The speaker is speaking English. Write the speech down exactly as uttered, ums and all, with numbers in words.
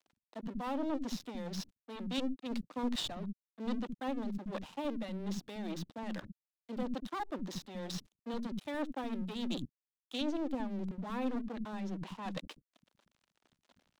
At the bottom of the stairs lay a big pink conch shell amid the fragments of what had been Miss Barry's platter, and at the top of the stairs knelt a terrified baby, gazing down with wide-open eyes at the havoc.